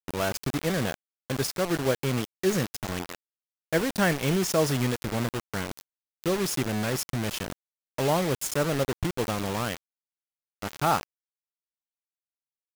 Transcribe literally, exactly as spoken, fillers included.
labs to the internet and discovered what Amy isn't telling you. Every time Amy sells a unit to one of her friends, she'll receive a nice commission, along with seven other people down the line. Aha!